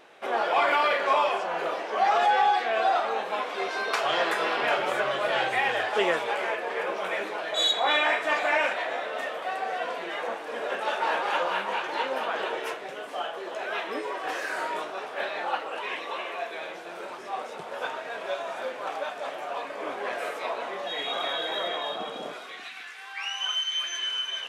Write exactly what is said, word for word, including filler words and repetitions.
Igen.